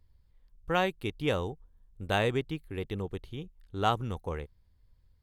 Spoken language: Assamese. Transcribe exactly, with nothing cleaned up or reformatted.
প্ৰায় কেতিয়াও ডায়েবেটিক ৰেটিনোপেথী লাভ নকৰে।